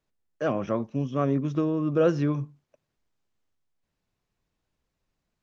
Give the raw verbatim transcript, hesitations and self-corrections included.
É, eu jogo com os amigos do, do Brasil.